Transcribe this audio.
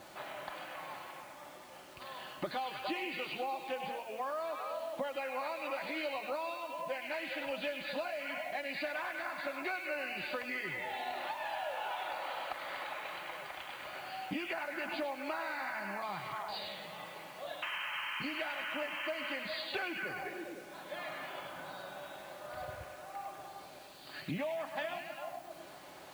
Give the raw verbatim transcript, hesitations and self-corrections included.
Because Jesus walked into a world where they were under the heel of Rome, their nation was enslaved, and he said, I got some good news for you. You got to get your mind right. You got to quit thinking stupid. Your health